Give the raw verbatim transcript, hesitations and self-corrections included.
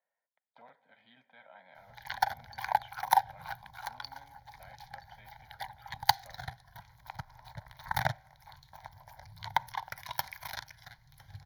Dort erhielt er eine Ausbildung in den Sportarten Turnen, Leichtathletik und Fußball.